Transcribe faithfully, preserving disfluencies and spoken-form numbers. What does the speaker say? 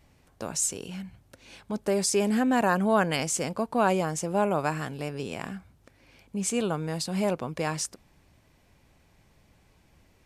siihen. Mutta jos siihen hämärään huoneeseen koko ajan se valo vähän leviää, niin silloin myös on helpompi astua.